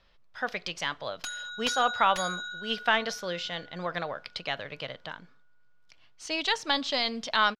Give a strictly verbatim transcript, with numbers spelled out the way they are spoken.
perfect example of we saw a problem, we find a solution, and we're going to work together to get it done. So you just mentioned um,